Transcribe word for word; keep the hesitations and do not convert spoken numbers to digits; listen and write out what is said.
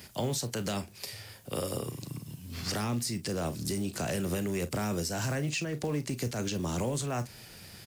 A on sa teda v rámci teda denníka N venuje práve zahraničnej politike, takže má rozhľad.